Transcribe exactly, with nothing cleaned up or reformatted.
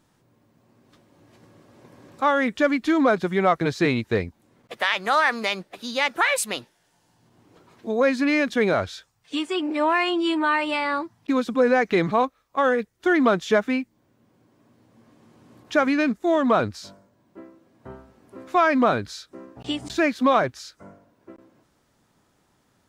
Ari, tell me two months if you're not going to say anything. If I ignore him, then he advised me. Well, why isn't he answering us? He's ignoring you, Mario. He wants to play that game, huh? All right, three months, Jeffy. Jeffy, then four months. Five months. He's... Six months.